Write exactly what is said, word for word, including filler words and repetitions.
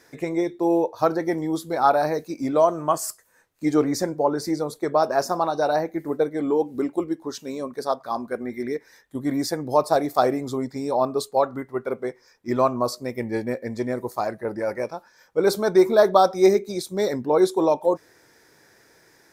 देखेंगे तो हर जगह न्यूज में आ रहा है कि इलॉन मस्क की जो रीसेंट पॉलिसीज है उसके बाद ऐसा माना जा रहा है कि ट्विटर के लोग बिल्कुल भी खुश नहीं है उनके साथ काम करने के लिए, क्योंकि रीसेंट बहुत सारी फायरिंग्स हुई थी। ऑन द स्पॉट भी ट्विटर पे इलॉन मस्क ने एक इंजीनियर को फायर कर दिया गया था। वेल, इसमें देखने लायक बात यह है कि इसमें एम्प्लॉयज को लॉकआउट